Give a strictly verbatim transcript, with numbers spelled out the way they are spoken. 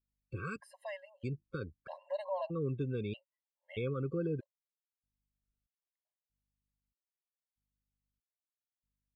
Tax filing ఇంత గందరగోళంగా ఉంటుందని మేమనుకోలేదు.